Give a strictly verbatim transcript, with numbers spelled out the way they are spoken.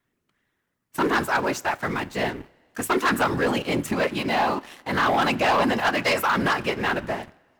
Sometimes I wish that for my gym, because sometimes I'm really into it, you know, and I want to go, and then other days I'm not getting out of bed.